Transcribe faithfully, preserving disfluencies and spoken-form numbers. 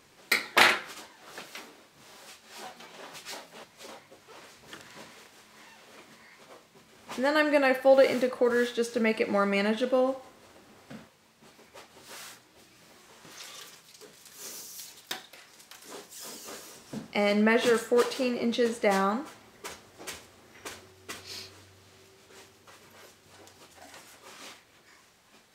And then I'm gonna fold it into quarters just to make it more manageable. And measure fourteen inches down.